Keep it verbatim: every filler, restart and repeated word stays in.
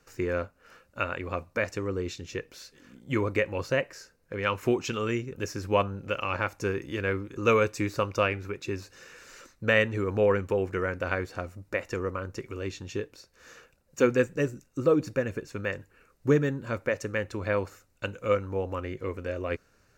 healthier, uh, you'll have better relationships, you'll get more sex. I mean, unfortunately, this is one that I have to, you know, lower to sometimes, which is men who are more involved around the house have better romantic relationships. So there's there's loads of benefits for men. Women have better mental health and earn more money over their life.